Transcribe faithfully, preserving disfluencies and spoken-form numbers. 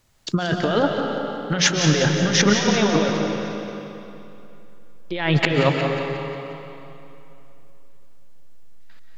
Semana toda? Não choveu um dia. Não choveu nem um gota. E é incrível.